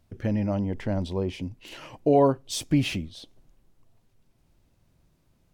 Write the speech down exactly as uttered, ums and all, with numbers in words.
depending on your translation, or species.